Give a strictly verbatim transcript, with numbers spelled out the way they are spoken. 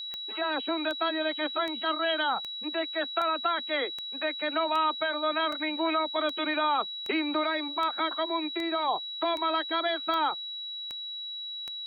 Ya es un detalle de que está en carrera, de que está al ataque, de que no va a perdonar ninguna oportunidad. Indurain baja como un tiro, toma la cabeza.